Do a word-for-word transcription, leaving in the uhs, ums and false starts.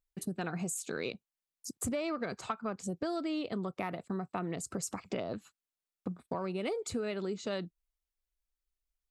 within our history. So today, we're going to talk about disability and look at it from a feminist perspective. But before we get into it, Alicia,